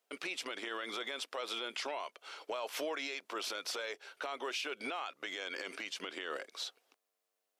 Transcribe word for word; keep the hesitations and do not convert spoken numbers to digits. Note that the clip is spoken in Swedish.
impeachment hearings against President Trump, while forty-eight percent say Congress should not begin impeachment hearings.